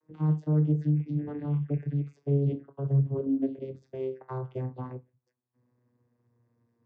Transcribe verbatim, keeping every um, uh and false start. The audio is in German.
Fahrzeuge sind immer noch betriebsfähig oder wurden betriebsfähig aufgearbeitet.